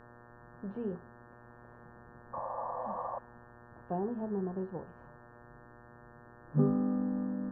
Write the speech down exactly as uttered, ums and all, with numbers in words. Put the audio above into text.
Gee. Finally had my mother's voice.